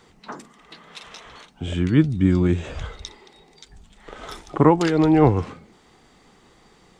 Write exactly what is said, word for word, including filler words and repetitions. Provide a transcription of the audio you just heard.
Живіт білий. Пробує на нього.